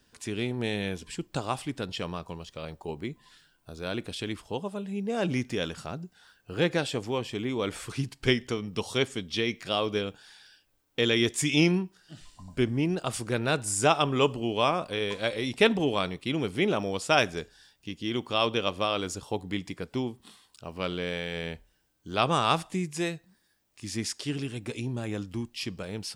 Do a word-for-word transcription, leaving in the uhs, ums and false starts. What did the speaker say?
קצירים, זה פשוט טרף לי את הנשמה כל מה שקרה עם קובי, אז היה לי קשה לבחור, אבל הנה עליתי על אחד. רגע השבוע שלי הוא אלפריד פייטון דוחף את ג'יי קראודר אל היציאים במין הפגנת זעם לא ברורה. היא כן ברורה, אני כאילו מבין למה הוא עשה את זה, כי כאילו קראודר עבר על איזה חוק בלתי כתוב, אבל למה אהבתי את זה? כי זה הזכיר לי רגעים מהילדות שבהם